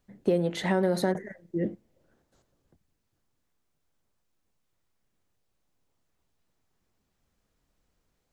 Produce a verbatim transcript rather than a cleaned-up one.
点你吃，还有那个酸菜鱼。